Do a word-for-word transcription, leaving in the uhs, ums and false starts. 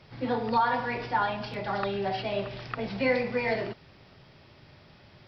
We have a lot of great stallions here at Darley U S A, but it's very rare that we